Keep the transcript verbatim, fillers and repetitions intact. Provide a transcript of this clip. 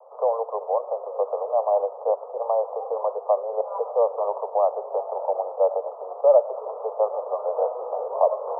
Este un lucru bun pentru toată lumea, mai ales că firma este o firmă de familie, cred că este un lucru bun atât pentru comunitatea din Timișoara, cât și în special pentru învederea firmei.